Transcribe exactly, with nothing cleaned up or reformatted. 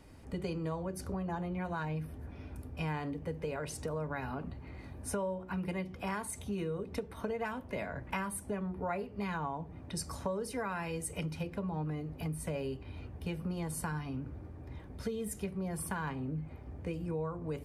that they know what's going on in your life and that they are still around. So I'm going to ask you to put it out there. Ask them right now. Just close your eyes and take a moment and say, give me a sign. Please give me a sign that you're with